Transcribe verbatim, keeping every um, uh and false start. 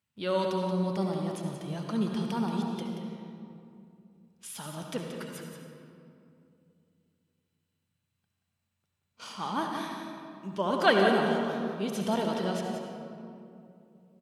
妖刀の持たないやつなんて役に立たないって。下がってるってクズ。はあ？バカ言うな。いつ誰が手出す？